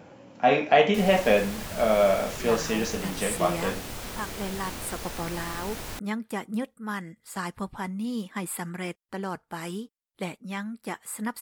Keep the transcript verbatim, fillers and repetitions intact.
I I did have an uh feel ลาว serious รัส reject เซีย button พรรคและรัฐสปปลาวยังจะยึดมั่นสายพัวพันธ์นี้ให้สำเร็จตลอดไปและยังจะสนับ